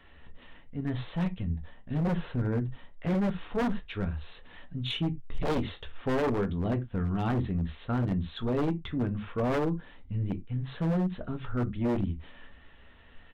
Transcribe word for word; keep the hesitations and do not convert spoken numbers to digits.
in a second, and a third, and a fourth dress, and she paced forward like the rising sun, and swayed to and fro in the insolence of her beauty.